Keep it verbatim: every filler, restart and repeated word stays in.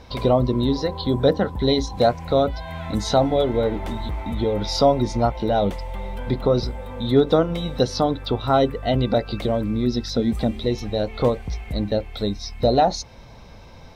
background music, you better place that cut in somewhere where your song is not loud, because you don't need the song to hide any background music, so you can place that cut in that place. The last